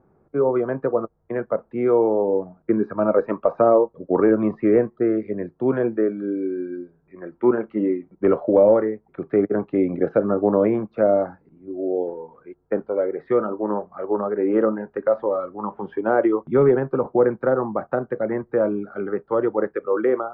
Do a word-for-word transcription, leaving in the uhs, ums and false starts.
Obviamente cuando termina el partido, el fin de semana recién pasado, ocurrieron incidentes en el túnel del en el túnel que de los jugadores, que ustedes vieron que ingresaron algunos hinchas y hubo intentos de agresión, algunos algunos agredieron en este caso a algunos funcionarios y obviamente los jugadores entraron bastante calientes al, al vestuario por este problema.